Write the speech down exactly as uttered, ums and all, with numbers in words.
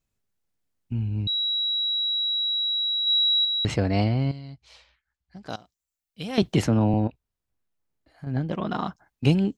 うんうん。ですよね。なんか、エーアイ ってその、なんだろうな、言